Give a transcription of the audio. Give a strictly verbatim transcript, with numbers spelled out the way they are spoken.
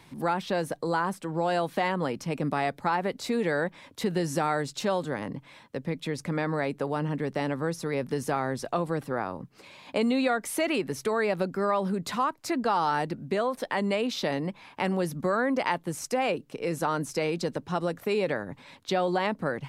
Russia's last royal family taken by a private tutor to the Tsar's children. The pictures commemorate the one hundredth anniversary of the Tsar's overthrow. In New York City, the story of a girl who talked to God, built a nation, and was burned at the stake is on stage at the Public Theater. Joe Lampert